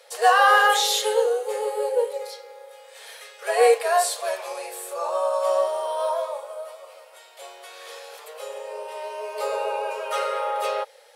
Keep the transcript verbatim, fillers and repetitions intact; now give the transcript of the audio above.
Love should break us when we fall.